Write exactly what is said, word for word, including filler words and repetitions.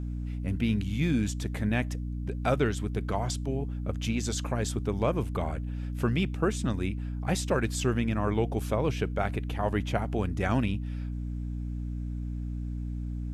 and being used to connect others with the gospel of Jesus Christ, with the love of God. For me personally, I started serving in our local fellowship back at Calvary Chapel in Downey